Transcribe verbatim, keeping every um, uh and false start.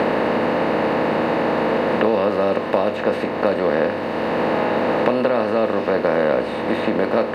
दो हज़ार पाँच का सिक्का जो है पंद्रह हज़ार रुपये का है आज। किसी में कहा